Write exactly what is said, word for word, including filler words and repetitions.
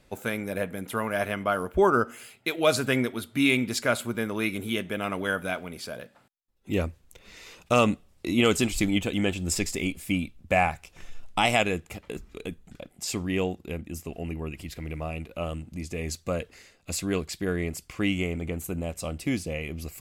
thing that had been thrown at him by a reporter. It was a thing that was being discussed within the league, and he had been unaware of that when he said it. Yeah. Um, you know, it's interesting. You, t- you mentioned the six to eight feet back. I had a, a, a surreal is the only word that keeps coming to mind um, these days, but a surreal experience pregame against the Nets on Tuesday. It was the